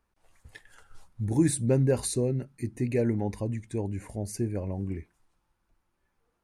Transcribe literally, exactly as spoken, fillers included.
Bruce Benderson est également traducteur du français vers l'anglais.